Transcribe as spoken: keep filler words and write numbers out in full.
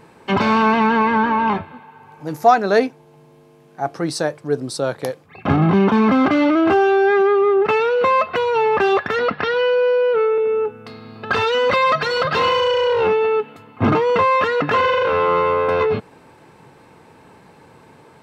And then finally, our preset rhythm circuit.